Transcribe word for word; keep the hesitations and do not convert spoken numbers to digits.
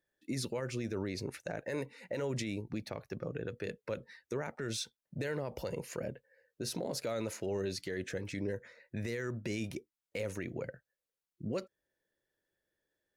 is largely the reason for that. And and O G, we talked about it a bit, but the Raptors, they're not playing Fred. The smallest guy on the floor is Gary Trent Junior They're big everywhere. What